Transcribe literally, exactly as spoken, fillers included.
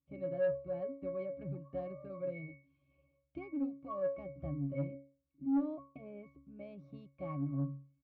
en edad actual, te voy a preguntar sobre ¿qué grupo o cantante no es mexicano?